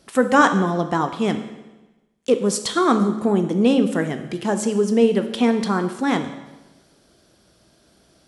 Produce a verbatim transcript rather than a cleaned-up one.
forgotten all about him. It was Tom who coined the name for him because he was made of Canton flannel.